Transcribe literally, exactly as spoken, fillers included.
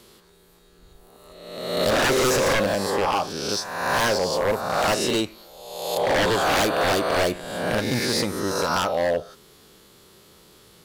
And the houses has a lot of complexity, all those bright, bright, bright, and interesting fruits that not all